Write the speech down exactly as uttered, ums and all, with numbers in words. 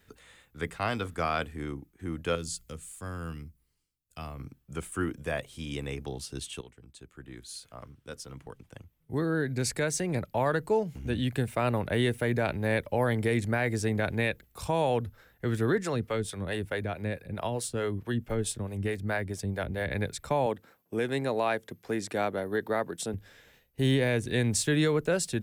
the kind of God who who does affirm um, the fruit that he enables his children to produce. Um, that's an important thing. We're discussing an article mm-hmm. that you can find on A F A dot net or engage magazine dot net called, it was originally posted on A F A dot net and also reposted on engage magazine dot net, and it's called Living a Life to Please God by Rick Robertson. He is in studio with us to